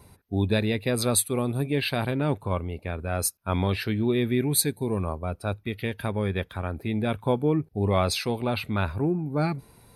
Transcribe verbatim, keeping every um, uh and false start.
او در یکی از رستوران‌های شهر نو کار می‌کرده است، اما شیوع ویروس کرونا و تطبیق قواعد قرنطینه در کابل او را از شغلش محروم و